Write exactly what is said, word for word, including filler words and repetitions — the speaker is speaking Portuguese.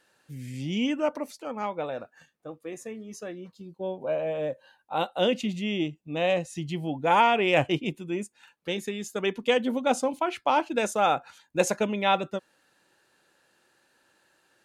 vida profissional, galera. Então pensem nisso aí, que é, antes de, né, se divulgarem aí tudo isso, pensem nisso também, porque a divulgação faz parte dessa, dessa caminhada também.